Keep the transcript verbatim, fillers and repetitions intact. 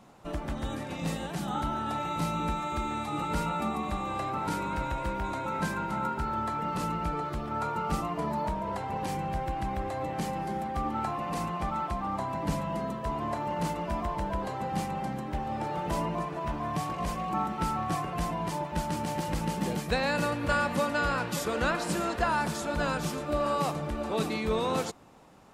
Delon na ponak, što naš čudak, što naš ubo, od još